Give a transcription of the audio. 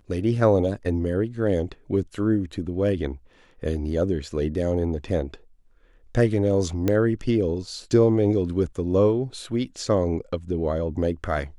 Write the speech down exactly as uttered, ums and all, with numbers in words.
Lady Helena and Mary Grant withdrew to the wagon, and the others lay down in the tent. Paganel's merry peals still mingled with the low, sweet song of the wild magpie.